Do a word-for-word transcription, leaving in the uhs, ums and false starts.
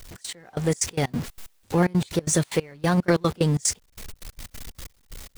texture of the skin. Orange gives a fair, younger-looking skin.